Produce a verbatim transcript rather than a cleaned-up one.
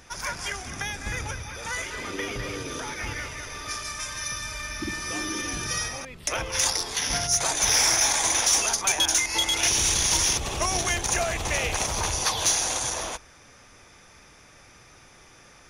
Slap, slap my hand. Who will join me?